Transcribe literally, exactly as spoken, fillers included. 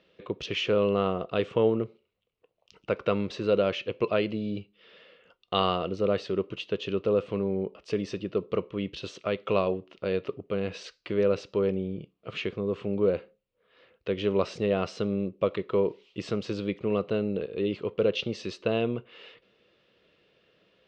jako přešel na iPhone, tak tam si zadáš Apple I D a zadáš si ho do počítače, do telefonu a celý se ti to propojí přes iCloud a je to úplně skvěle spojený a všechno to funguje. Takže vlastně já jsem pak jako, i jsem si zvyknul na ten jejich operační systém,